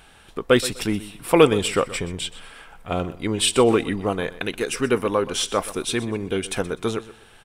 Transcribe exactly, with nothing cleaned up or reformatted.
But basically, follow the instructions, um, you install it, you run it, and it gets rid of a load of stuff that's in Windows ten that doesn't